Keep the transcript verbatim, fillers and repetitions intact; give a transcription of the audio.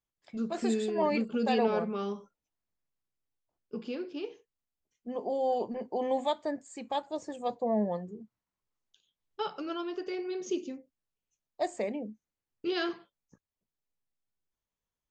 do Vocês que, costumam do ir que no votar dia aonde? normal. O quê? O quê? No, o, o- no voto antecipado, vocês votam aonde? Ah, normalmente até é no mesmo sítio. A sério? Yeah.